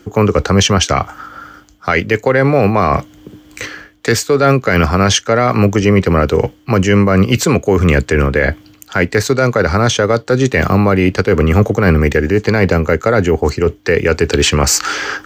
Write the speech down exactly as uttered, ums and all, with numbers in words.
録音とか試しました。はい。で、これもまあ、テスト段階の話から目次見てもらうと、まあ順番にいつもこういうふうにやってるので、はい。テスト段階で話し上がった時点、あんまり、例えば日本国内のメディアで出てない段階から情報を拾ってやってたりします。